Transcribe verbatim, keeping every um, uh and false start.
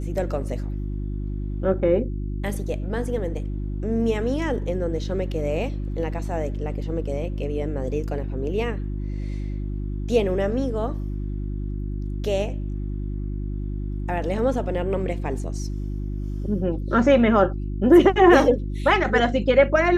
necesito el consejo. Ok. Así que, básicamente, mi amiga en donde yo me quedé, en la casa de la que yo me quedé, que vive en Madrid con la familia, tiene un amigo que... A ver, les vamos a poner nombres falsos. Uh-huh. Ah, sí, mejor. Bueno, pero si quiere puede